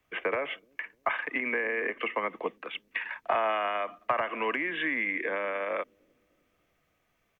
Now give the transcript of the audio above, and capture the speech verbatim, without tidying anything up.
αριστεράς είναι εκτός πραγματικότητας. Α, παραγνωρίζει α,